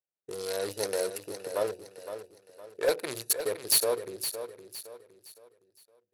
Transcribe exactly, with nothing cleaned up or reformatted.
Sim, é a genética equivalente. Eu acredito que a pessoa B